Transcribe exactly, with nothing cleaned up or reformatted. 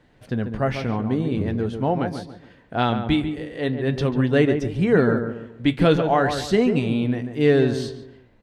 an impression on me in those moments. Um, be, and, and to relate it to here, because our singing is